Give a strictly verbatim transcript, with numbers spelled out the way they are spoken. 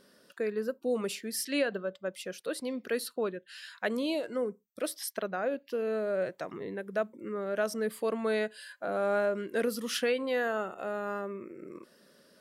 или за помощью, исследовать вообще, что с ними происходит. Они, ну, просто страдают, э, там иногда разные формы э, разрушения, э,